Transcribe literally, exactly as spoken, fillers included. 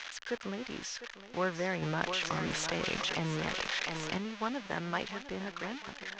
good ladies were very much on the stage, and yet any one of them might have been a grandmother.